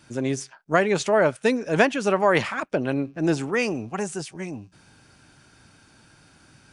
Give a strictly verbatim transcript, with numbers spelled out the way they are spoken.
And he's writing a story of things, adventures that have already happened. And, and this ring, what is this ring?